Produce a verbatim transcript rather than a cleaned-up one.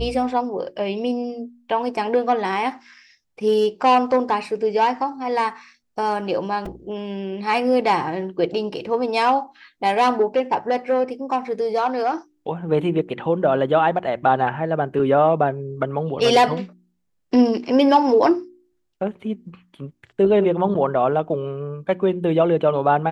đi song song với ấy mình trong cái chặng đường còn lại á, thì còn tồn tại sự tự do hay không, hay là ờ, nếu mà ừm, hai người đã quyết định kết hôn với nhau, đã ràng buộc trên pháp luật rồi thì không còn sự tự do nữa. Ủa, vậy thì việc kết hôn đó là do ai bắt ép bạn à, hay là bạn tự do, bạn bạn mong muốn Ý bạn kết là hôn? ừm, mình mong muốn. Ờ, thì từ cái việc mong muốn đó là cũng cái quyền tự do lựa chọn của bạn mà.